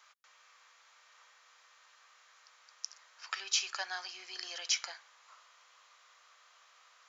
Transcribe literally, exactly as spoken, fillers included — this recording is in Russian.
включи канал ювелирочка